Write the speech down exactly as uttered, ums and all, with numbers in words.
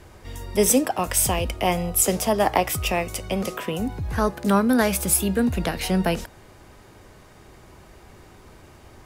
The zinc oxide and centella extract in the cream help normalize the sebum production by